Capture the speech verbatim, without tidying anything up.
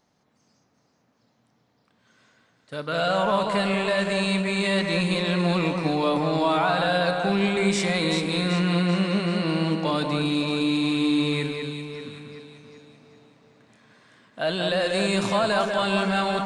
تبارك الذي بيده الملك وهو على كل شيء قدير الذي خلق الموت